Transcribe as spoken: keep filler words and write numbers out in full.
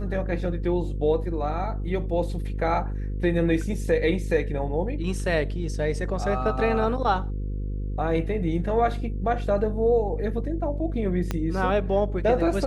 tem uma questão de ter os bots lá e eu posso ficar treinando esse insec, é insec, não é o nome? Insec, isso, aí você consegue estar ah. treinando lá. Ah, entendi. Então eu acho que bastardo eu vou, eu vou tentar um pouquinho ver se isso. Não, é bom, porque depois